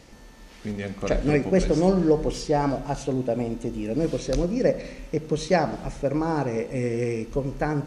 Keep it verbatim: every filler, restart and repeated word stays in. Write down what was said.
Quindi ancora cioè, noi questo presto. Non lo possiamo assolutamente dire, noi possiamo dire e possiamo affermare eh, con tanta